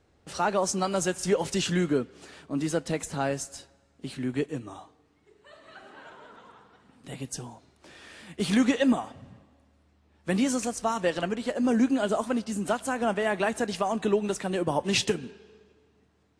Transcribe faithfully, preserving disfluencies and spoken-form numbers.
Frage auseinandersetzt, wie oft ich lüge. Und dieser Text heißt, ich lüge immer. Der geht so. Ich lüge immer. Wenn dieser Satz wahr wäre, dann würde ich ja immer lügen. Also auch wenn ich diesen Satz sage, dann wäre ja gleichzeitig wahr und gelogen. Das kann ja überhaupt nicht stimmen.